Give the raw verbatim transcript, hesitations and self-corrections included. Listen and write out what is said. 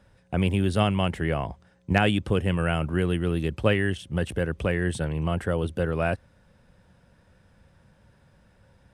I mean, he was on Montreal. Now you put him around really, really good players, much better players. I mean, Montreal was better last